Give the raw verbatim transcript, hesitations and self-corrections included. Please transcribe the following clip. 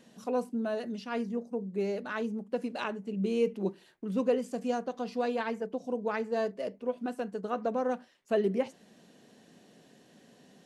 خلاص ما مش عايز يخرج، عايز مكتفي بقعدة البيت، والزوجة لسه فيها طاقة شوية عايزة تخرج وعايزة تروح مثلا تتغدى بره، فاللي بيحصل